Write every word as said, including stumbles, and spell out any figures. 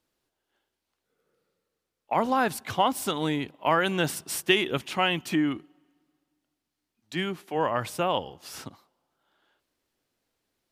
Our lives constantly are in this state of trying to do for ourselves.